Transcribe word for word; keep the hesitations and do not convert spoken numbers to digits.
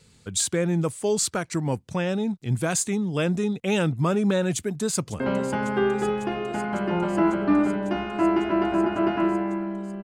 spanning the full spectrum of planning, investing, lending, and money management discipline.